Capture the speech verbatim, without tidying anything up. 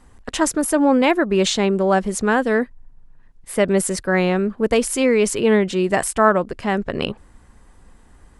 "I trust my son will never be ashamed to love his mother," said Missus Graham with a serious energy that startled the company.